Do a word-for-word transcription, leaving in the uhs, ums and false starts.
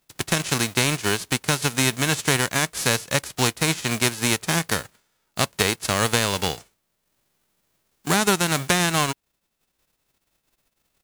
potentially dangerous because of the administrator access exploitation gives the attacker. Updates are available. Rather than a ban on